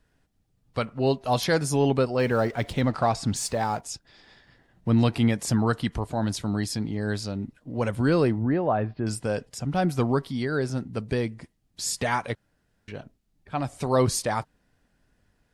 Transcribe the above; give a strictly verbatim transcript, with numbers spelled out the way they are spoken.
but we'll I'll share this a little bit later. I, I came across some stats when looking at some rookie performance from recent years, and what I've really realized is that sometimes the rookie year isn't the big stat explosion. Kind of throw stats.